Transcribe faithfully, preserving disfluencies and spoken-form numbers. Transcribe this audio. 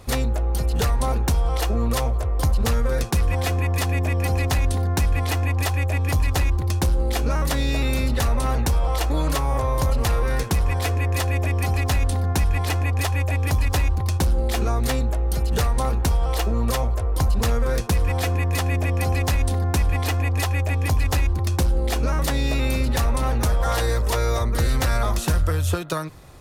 llaman uno nueve. La mi llaman uno nueve. La mi llaman uno nueve. La mi llaman, la calle juega en primera. Siempre soy tan